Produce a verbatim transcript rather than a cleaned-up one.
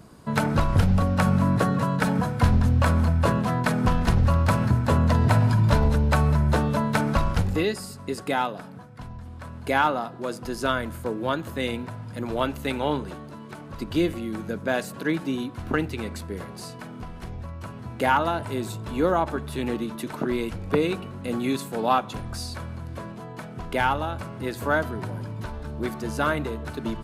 This is Gala. Gala was designed for one thing and one thing only, to give you the best three D printing experience. Gala is your opportunity to create big and useful objects. Gala is for everyone. We've designed it to be